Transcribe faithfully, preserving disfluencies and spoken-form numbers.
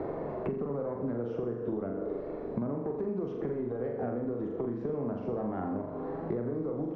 che troverò nella sua lettura. Ma non potendo scrivere, avendo a disposizione una sola mano e avendo avuto